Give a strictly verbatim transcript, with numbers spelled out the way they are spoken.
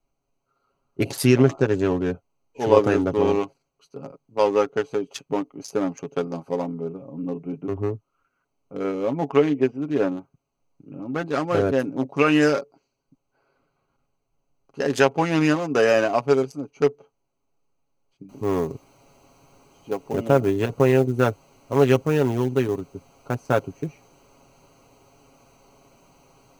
Eksi yirmi üç derece oluyor. Şubat Olabilir, ayında falan. doğru. İşte bazı arkadaşlar çıkmak istememiş otelden falan böyle. Onları Hı duyduk. hı. Eee, ama Ukrayna gezilir yani. Ya bence ama Evet. yani Ukrayna ya Japonya'nın yanında yani affedersin de çöp. Hı. Ya Japonya tabii Japonya güzel. Ama Japonya'nın yolu da yorucu. Kaç saat uçuş?